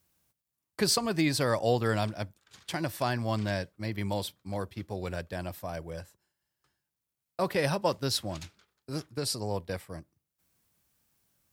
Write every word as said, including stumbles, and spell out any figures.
Because some of these are older, and I'm, I'm trying to find one that maybe most more people would identify with. Okay, how about this one? This, this is a little different.